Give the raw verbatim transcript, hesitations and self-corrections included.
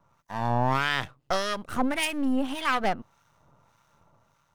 อ๋อ เออ เขาไม่ได้มีให้เราแบบ